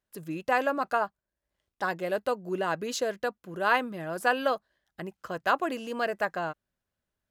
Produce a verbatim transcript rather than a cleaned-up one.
वीट आयलो म्हाका. तागेलो तो गुलाबी शर्ट पुराय म्हेळो जाल्लो आनी खतां पडिल्लीं मरे ताका.